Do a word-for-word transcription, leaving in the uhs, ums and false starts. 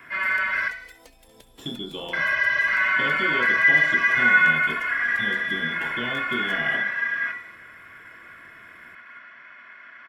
Too bizarre. But I feel like the classic car market has been quite the lie.